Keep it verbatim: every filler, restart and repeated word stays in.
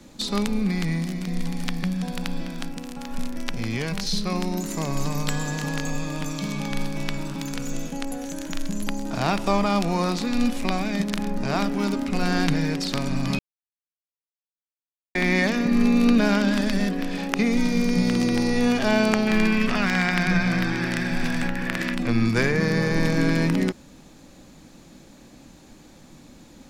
So near, yet so far. I thought I was in flight, out where the planets are. Day and night, here am I, and there you